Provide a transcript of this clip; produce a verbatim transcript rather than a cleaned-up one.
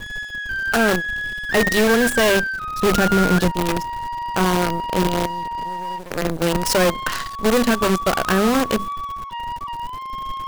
Um, I do want to say, so we're talking about interviews, um, and we're really rambling, so I, we didn't talk about this, but I want, if,